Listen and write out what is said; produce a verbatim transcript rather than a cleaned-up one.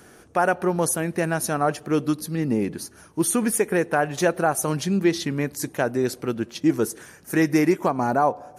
para a promoção internacional de produtos mineiros. O subsecretário de Atração de Investimentos e Cadeias Produtivas, Frederico Amaral,